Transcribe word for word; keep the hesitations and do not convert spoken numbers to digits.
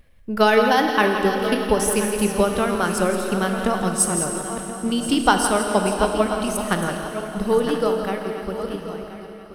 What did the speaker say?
গাড়ৱাল আৰু দক্ষিণ পশ্চিম তিব্বতৰ মাজৰ সীমান্ত অঞ্চলত নিতি পাছৰ সমীপৱৰ্তী স্থানত ধৌলিগংগাৰ উৎপত্তি হয়।